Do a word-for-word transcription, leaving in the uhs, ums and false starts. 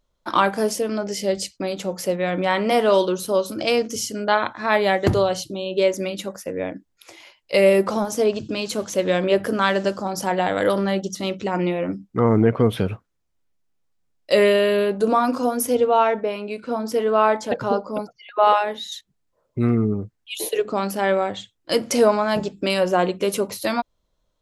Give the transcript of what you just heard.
Arkadaşlarımla dışarı çıkmayı çok seviyorum. Yani nere olursa olsun ev dışında her yerde dolaşmayı, gezmeyi çok seviyorum. Ee, konsere gitmeyi çok seviyorum. Yakınlarda da konserler var. Onlara gitmeyi planlıyorum. Aa, ne konseri? Ee, Duman konseri var, Bengü konseri var, Çakal konseri var. Hmm. Bir sürü konser var. Ee, Teoman'a gitmeyi özellikle çok istiyorum.